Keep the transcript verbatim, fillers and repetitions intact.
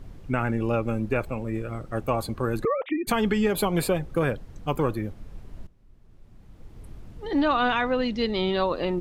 nine eleven. Definitely our, our thoughts and prayers. Tanya B, you have something to say? Go ahead. I'll throw it to you. No, I really didn't, you know, and